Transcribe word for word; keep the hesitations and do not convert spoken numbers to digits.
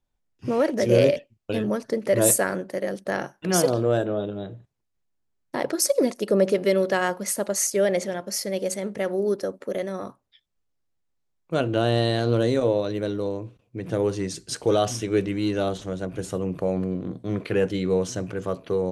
Ma guarda Sicuramente. che è molto Vai. interessante in realtà. No, Posso, no, lo è, lo è, lo è. dai, posso chiederti come ti è venuta questa passione? Se è una passione che hai sempre avuto oppure no? Guarda, eh, allora io a livello, mettiamo così, s- scolastico e di vita sono sempre stato un po' un, un creativo, ho sempre fatto